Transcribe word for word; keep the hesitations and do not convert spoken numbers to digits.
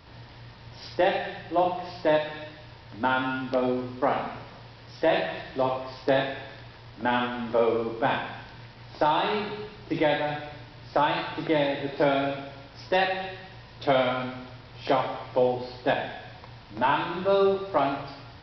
Step, lock, step, mambo front. Step, lock, step, mambo back. Side, together, side, together, turn. Step, turn, shuffle, step. Mambo front,